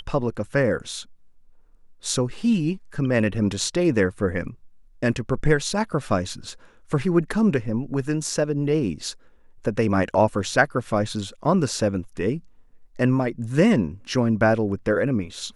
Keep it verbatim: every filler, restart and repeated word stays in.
public affairs. So he commanded him to stay there for him, and to prepare sacrifices, for he would come to him within seven days, that they might offer sacrifices on the seventh day, and might then join battle with their enemies.